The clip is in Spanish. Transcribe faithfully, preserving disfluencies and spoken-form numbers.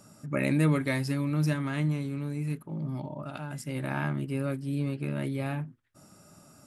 Sorprende porque a veces uno se amaña y uno dice como, "Joda, será, me quedo aquí, me quedo allá".